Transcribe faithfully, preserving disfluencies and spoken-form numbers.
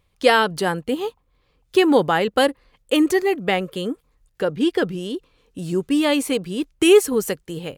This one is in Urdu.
کیا آپ جانتے ہیں کہ موبائل پر انٹرنیٹ بینکنگ کبھی کبھی یو پی آئی سے بھی تیز ہو سکتی ہے؟